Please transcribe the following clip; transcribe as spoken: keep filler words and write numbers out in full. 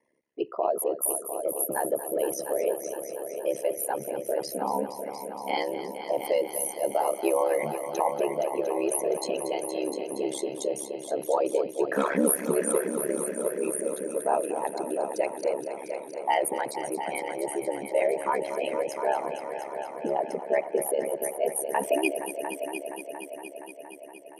because it's it's not the place for it if it's something personal, and if it's about your topic that you're researching, then you you should just avoid it, because this is what research is about. You have to be objective as much as you can, and this is a very hard thing as well. You have to practice it. It's, it's I think it's